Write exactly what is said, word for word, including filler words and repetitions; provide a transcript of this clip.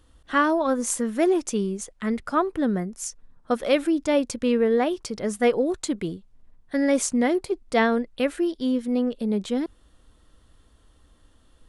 How are the civilities and compliments of every day to be related as they ought to be, unless noted down every evening in a journal?